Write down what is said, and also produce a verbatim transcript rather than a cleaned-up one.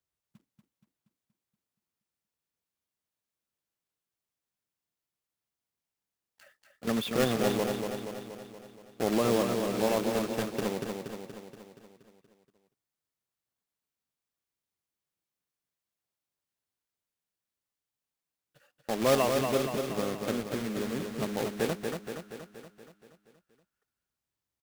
انا مش فاهم والله. والله وانا والله العظيم انا فاهم كده برضه. والله العظيم ده اللي كنت بتكلم فيه من يومين لما قلت لك